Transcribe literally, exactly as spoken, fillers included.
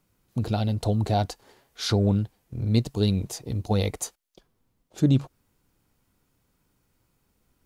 einen kleinen Tomcat schon mitbringt im Projekt. Für die